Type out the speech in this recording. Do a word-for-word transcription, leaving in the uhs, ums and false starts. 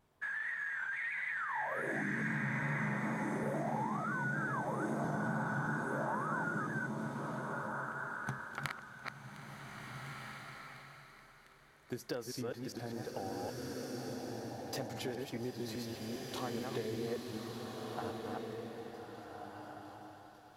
This does depend on temperature, humidity, time of day, uh,